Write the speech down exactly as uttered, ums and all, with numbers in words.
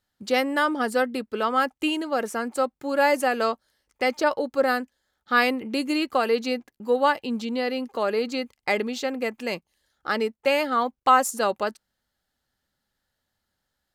जेन्ना म्हाजो डिप्लोमा तीन वर्सांचो पुराय जालो तेच्या उपरांत हायेन डिग्री कॉलेजींत गोवा इंजिनियरींग कॉलेजींत एडमिशन घेतलें आनी तें हांव पास जावपाचो